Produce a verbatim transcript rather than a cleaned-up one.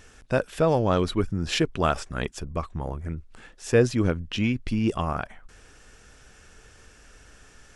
"That fellow I was with in the ship last night," said Buck Mulligan, "says you have G P I.